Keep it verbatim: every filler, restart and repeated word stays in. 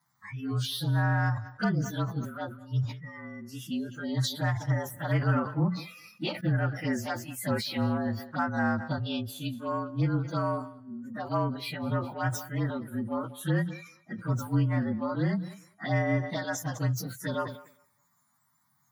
Już na koniec roku dwa dni, dziś i jutro jeszcze starego roku. Jak ten rok zapisał się w Pana pamięci, bo nie był to, wydawałoby się, rok łatwy, rok wyborczy, podwójne wybory, teraz na końcówce roku.